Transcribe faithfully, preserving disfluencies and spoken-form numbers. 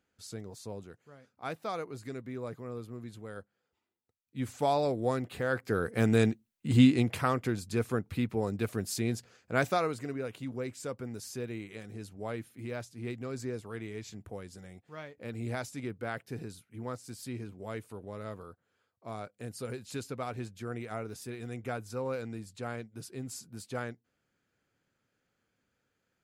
single soldier. Right. I thought it was going to be like one of those movies where you follow one character and then he encounters different people in different scenes. And I thought it was going to be like he wakes up in the city and his wife, he has to, he knows he has radiation poisoning. Right. And he has to get back to his, he wants to see his wife or whatever. Uh, and so it's just about his journey out of the city. And then Godzilla and these giant, this ins, this giant